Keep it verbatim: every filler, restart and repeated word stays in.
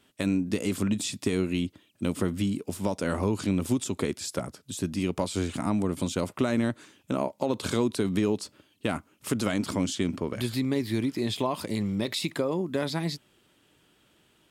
en de evolutietheorie en over wie of wat er hoger in de voedselketen staat. Dus de dieren passen zich aan, worden vanzelf kleiner en al, al het grote wild ja, verdwijnt gewoon simpelweg. Dus die meteorietinslag in Mexico, daar zijn ze